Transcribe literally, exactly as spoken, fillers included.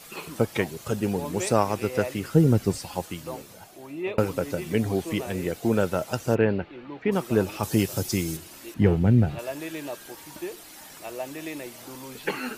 فكي يقدم المساعدة في خيمة الصحفيين، رغبة منه في أن يكون ذا أثر في نقل الحقيقة يوما ما.